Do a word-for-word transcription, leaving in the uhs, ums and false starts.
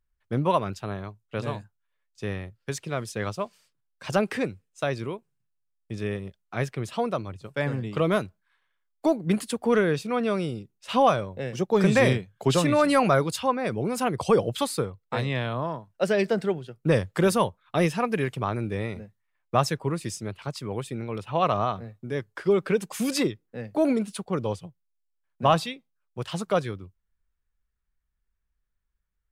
멤버가 많잖아요. 그래서 네. 이제 베스킨라빈스에 가서 가장 큰 사이즈로 이제 아이스크림을 사온단 말이죠. 패밀리. 그러면 꼭 민트 초코를 신원이 형이 사와요. 네. 무조건이지. 근데 고정이지. 신원이 형 말고 처음에 먹는 사람이 거의 없었어요. 네. 아니에요. 아, 자 일단 들어보죠. 네, 그래서 아니 사람들이 이렇게 많은데 네. 맛을 고를 수 있으면 다 같이 먹을 수 있는 걸로 사와라. 네. 근데 그걸 그래도 굳이 네. 꼭 민트 초코를 넣어서 네. 맛이 뭐 다섯 가지여도